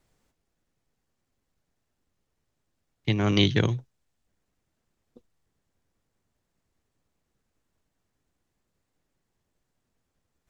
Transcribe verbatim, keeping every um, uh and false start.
Y no, ni yo.